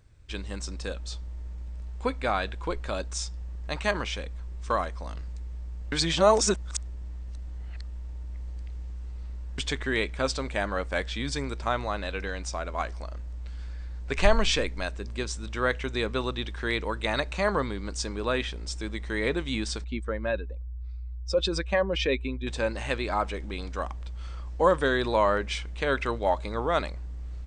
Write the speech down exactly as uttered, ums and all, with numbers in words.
hints and tips. Quick guide to quick cuts and camera shake for iClone. To create custom camera effects using the timeline editor inside of iClone. The camera shake method gives the director the ability to create organic camera movement simulations through the creative use of keyframe editing, such as a camera shaking due to a heavy object being dropped, or a very large character walking or running.